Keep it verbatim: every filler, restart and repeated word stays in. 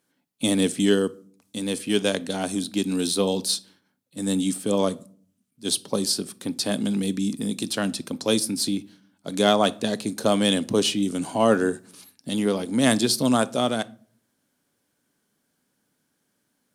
And if you're and if you're that guy who's getting results, and then you feel like this place of contentment, maybe, and it could turn to complacency, a guy like that can come in and push you even harder. And you're like, man, just when I thought I